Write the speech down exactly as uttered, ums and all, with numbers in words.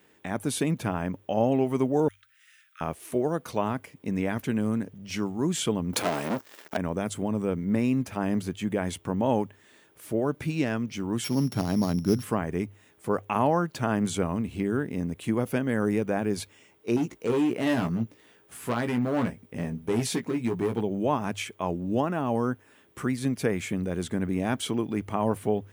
at the same time all over the world. Uh, four o'clock in the afternoon, Jerusalem time. I know that's one of the main times that you guys promote. four p.m. Jerusalem time on Good Friday. For our time zone here in the Q F M area, that is eight a.m. Friday morning. And basically, you'll be able to watch a one-hour presentation that is going to be absolutely powerful